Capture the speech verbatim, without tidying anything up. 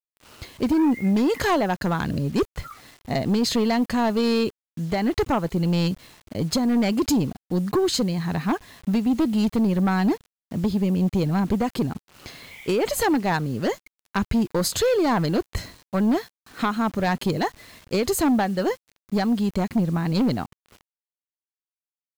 ඉතින් මේ කාලවකවානුවේදීත් මේ ශ්‍රී ලංකාවේ දැනට පවතින මේ ජන නැගිටීම උද්ඝෝෂණය හරහා විවිධ ගීත නිර්මාණ බිහි වෙමින් තියෙනවා අපි දකිනවා. ඒට සමගාමීව අපි ඕස්ට්‍රේලියාවෙනුත් ඔන්න හාහාපුරා කියලා ඒට සම්බන්ධව යම් ගීතයක් නිර්මාණය වෙනවා.